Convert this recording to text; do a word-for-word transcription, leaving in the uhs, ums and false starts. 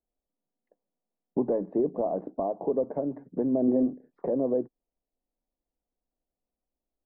Wurde ein Zebra als Barcode erkannt, wenn man den Scanner weit